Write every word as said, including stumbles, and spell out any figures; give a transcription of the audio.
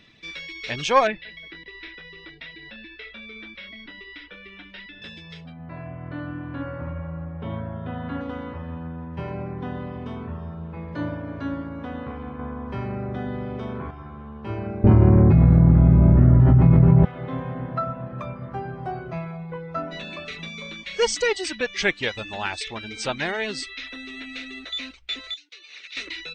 Enjoy! This stage is a bit trickier than the last one in some areas.